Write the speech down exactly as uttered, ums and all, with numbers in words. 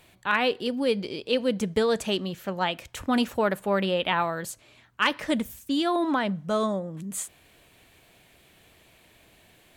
I it would it would debilitate me for like twenty-four to forty-eight hours. I could feel my bones